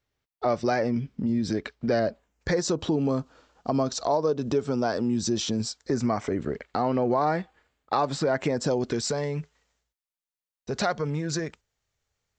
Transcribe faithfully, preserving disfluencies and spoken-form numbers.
of Latin music that Peso Pluma, amongst all of the different Latin musicians, is my favorite. I don't know why. Obviously, I can't tell what they're saying. The type of music